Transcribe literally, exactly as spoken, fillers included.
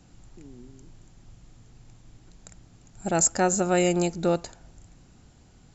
рассказывай анекдот